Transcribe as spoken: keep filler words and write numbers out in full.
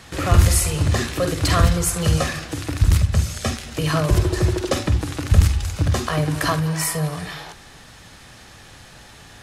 Prophecy, for the time is near. Behold, I am coming soon.